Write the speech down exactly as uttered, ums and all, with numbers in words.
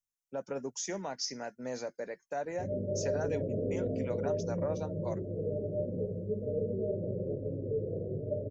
La producció màxima admesa per hectàrea serà de huit mil quilograms d'arròs amb corc.